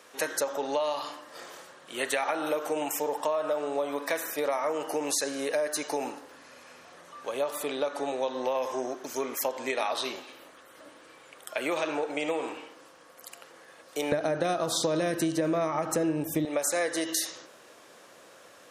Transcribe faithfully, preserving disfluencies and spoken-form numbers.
تتقوا الله يجعل لكم فرقانا ويكفر عنكم سيئاتكم ويغفر لكم والله ذو الفضل العظيم. أيها المؤمنون، إن أداء الصلاة جماعة في المساجد